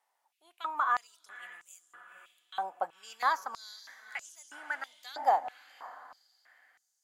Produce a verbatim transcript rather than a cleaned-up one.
upang maaari itong inumin. Ang pagmina sa mga kailaliman ng dagat